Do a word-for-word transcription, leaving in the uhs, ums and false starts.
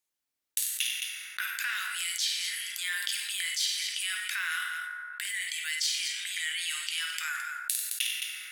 Apar wi acel nyaka ki mia acel ki apar bedo adiba acel mia aryo ki apar.